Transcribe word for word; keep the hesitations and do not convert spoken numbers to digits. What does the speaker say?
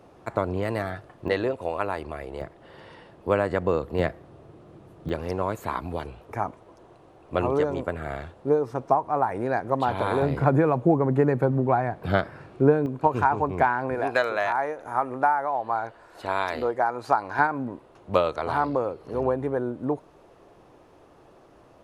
ตอนนี้นะในเรื่องของอะไหล่ใหม่เนี่ยเวลาจะเบิกเนี่ยอย่างน้อยสามวันครับมันจะมีปัญหาเรื่องสต็อกอะไหล่นี่แหละก็มาจากเรื่องที่เราพูดกันเมื่อกี้ใน Facebook ไลฟ์อ่ะเรื่องพ่อค้าคนกลางนี่แหละท้ายฮอนด้าก็ออกมาโดยการสั่งห้ามเบิกอะไรห้ามเบิกยกเว้นที่เป็นลูก